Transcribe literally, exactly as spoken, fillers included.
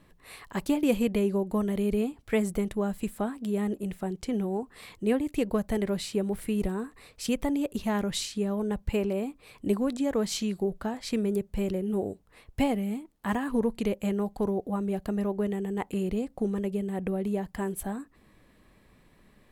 Akĩaria hĩndĩ ya igongona rĩrĩ, President wa FIFA Gianni Infantino nĩorĩtie ngwatanĩro cia mũbira ciĩtanie iharo ciao na Pele nĩguo njiarwa cigũka cimenye Pele nũ. Pele arahurũkire ena ũkũrũ wa mĩaka mĩrongo ĩnana na ĩrĩ kumanagia na ndwari ya cancer